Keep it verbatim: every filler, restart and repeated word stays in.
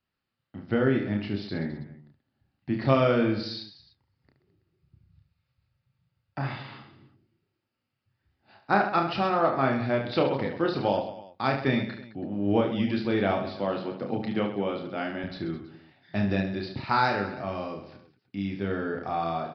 very interesting, because uh, I, I'm trying to wrap my head. So, okay, first of all, I think what you just laid out as far as what the okie doke was with Iron Man two, and then this pattern of either uh,